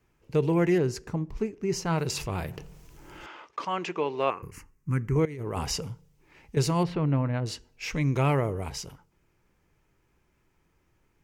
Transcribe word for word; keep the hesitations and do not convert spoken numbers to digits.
The Lord is completely satisfied. Conjugal love, Madhurya Rasa, is also known as Sringara Rasa.